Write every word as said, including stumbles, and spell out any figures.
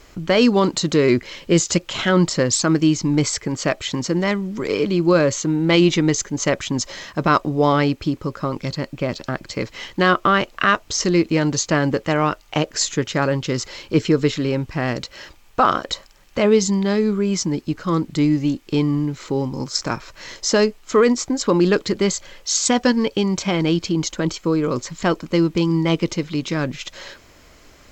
they want to do is to counter some of these misconceptions. And there really were some major misconceptions about why people can't get get active. Now, I absolutely understand that there are extra challenges if you're visually impaired, but there is no reason that you can't do the informal stuff. So, for instance, when we looked at this, seven in ten eighteen to twenty-four year olds have felt that they were being negatively judged.